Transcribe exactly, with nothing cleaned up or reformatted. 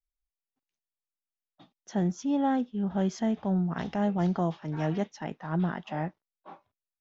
陳師奶要去西貢華街搵個朋友一齊打麻雀